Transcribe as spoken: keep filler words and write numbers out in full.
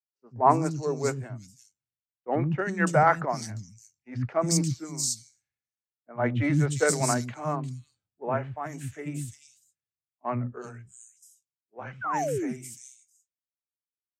as long as we're with him. Don't turn your back on him. He's coming soon. And like Jesus said, when I come, will I find faith on earth? Will I find faith?